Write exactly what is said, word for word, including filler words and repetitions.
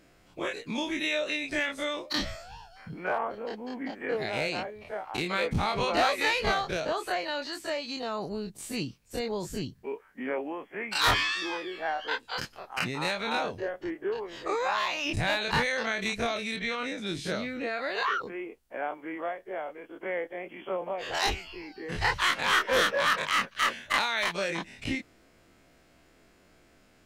What movie deal anytime soon? No, no movie deal. Hey, I, I, it I, might pop up. Don't say no. Don't say no. Just say, you know, we'll see. Say we'll see. Well, you know, we'll see. When it happens. You I, never I, know. Definitely do it. Right. Tyler Perry might be calling you to be on his new show. You never know. See, and I'm going to be right there. Mister Perry, thank you so much. I appreciate it. All right, buddy. Keep